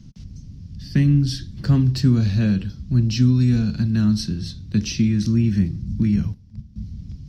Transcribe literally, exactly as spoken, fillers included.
Things come to a head when Julia announces that she is leaving Leo.